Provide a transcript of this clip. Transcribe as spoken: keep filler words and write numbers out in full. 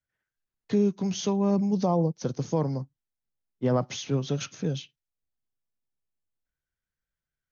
que começou a mudá-la, de certa forma. E ela percebeu os erros que fez.